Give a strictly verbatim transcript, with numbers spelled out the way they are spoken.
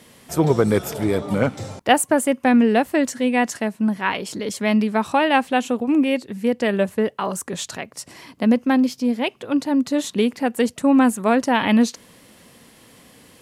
Zunge benetzt wird, ne? Das passiert beim Löffelträgertreffen reichlich. Wenn die Wacholderflasche rumgeht, wird der Löffel ausgestreckt. Damit man nicht direkt unterm Tisch liegt, hat sich Thomas Wolter eine